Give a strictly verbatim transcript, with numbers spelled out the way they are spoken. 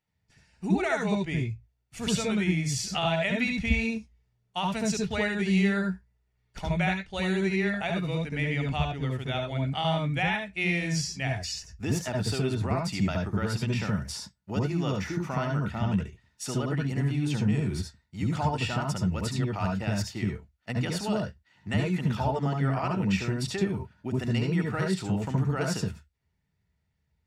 Who would our vote be for some of these? Uh, M V P, Offensive Player of the Year, Comeback Player of the Year. I have a vote that may be unpopular for that one. Um, that is next. This episode is brought to you by Progressive Insurance. Whether you love true crime or comedy, celebrity interviews or news, you call the shots on what's in your podcast queue. And guess what? Now you can call them on your auto insurance too with the Name Your Price tool from Progressive.